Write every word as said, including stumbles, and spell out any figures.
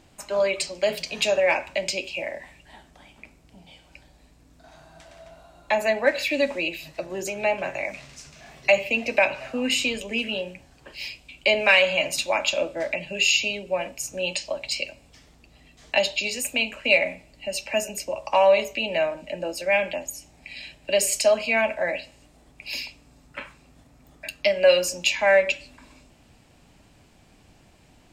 responsibility to lift each other up and take care. As I work through the grief of losing my mother, I think about who she is leaving in my hands to watch over and who she wants me to look to. As Jesus made clear, his presence will always be known in those around us, but is still here on earth in those in charge